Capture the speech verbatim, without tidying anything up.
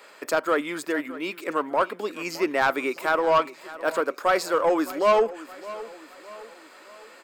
It's after I use their unique and remarkably easy to navigate catalog. That's why the prices are always low.